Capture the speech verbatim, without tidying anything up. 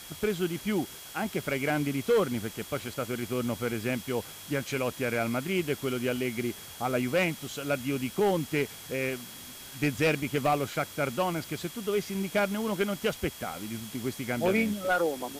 ha preso di più anche fra i grandi ritorni, perché poi c'è stato il ritorno per esempio di Ancelotti al Real Madrid, quello di Allegri alla Juventus, l'addio di Conte, eh, De Zerbi che va allo Shakhtar Donetsk. Se tu dovessi indicarne uno che non ti aspettavi di tutti questi cambiamenti. Mourinho alla Roma,